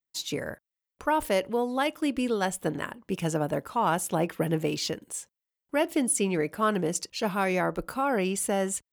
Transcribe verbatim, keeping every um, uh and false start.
year. Profit will likely be less than that because of other costs like renovations. Redfin senior economist Shaharyar Bukhari says